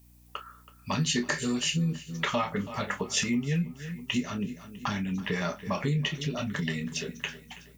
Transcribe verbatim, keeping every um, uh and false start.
Manche Kirchen tragen Patrozinien, die an einen der Marientitel angelehnt sind.